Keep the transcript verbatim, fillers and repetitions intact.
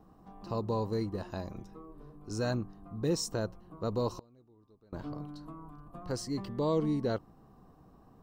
تا با وی دهند. زن بستد و با خانه برد و بنهاد. پس یک باری در